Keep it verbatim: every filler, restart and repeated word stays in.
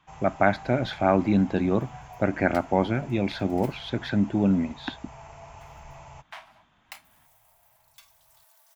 La pasta es fa el dia anterior perquè reposa i els sabors s'accentuen més.